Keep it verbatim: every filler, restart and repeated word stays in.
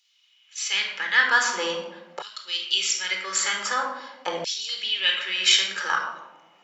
Saint Barnabas Lane, Parkway East Medical Center, and P U B Recreation Club.